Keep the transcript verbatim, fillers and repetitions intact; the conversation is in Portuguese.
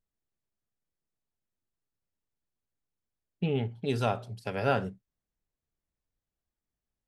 Sim, exato, isso é verdade.